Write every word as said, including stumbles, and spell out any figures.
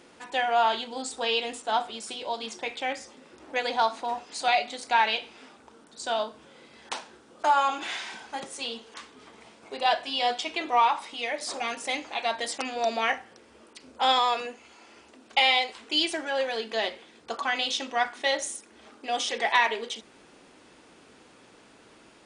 After uh, you lose weight and stuff, you see all these pictures. Really helpful. So I just got it. So, um, let's see. We got the uh, chicken broth here, Swanson. I got this from Walmart. Um, and these are really, really good. The Carnation Breakfast, no sugar added, which is